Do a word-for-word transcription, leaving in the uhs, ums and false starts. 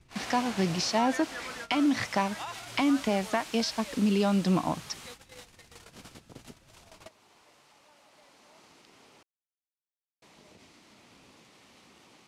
מחקר הרגישה הזאת, אין מחקר, אין תזה, יש רק מיליון דמעות.